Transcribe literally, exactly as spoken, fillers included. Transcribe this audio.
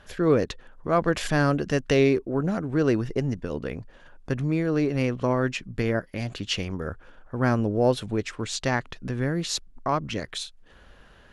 Through it, Robert found that they were not really within the building, but merely in a large, bare antechamber, around the walls of which were stacked the very objects